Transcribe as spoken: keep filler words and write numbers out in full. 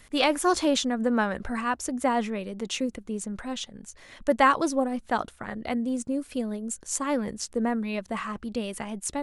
The exaltation of the moment perhaps exaggerated the truth of these impressions, but that was what I felt, friend, and these new feelings silenced the memory of the happy days I had spent